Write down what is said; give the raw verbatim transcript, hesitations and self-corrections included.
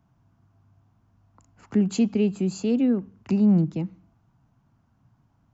включи третью серию клиники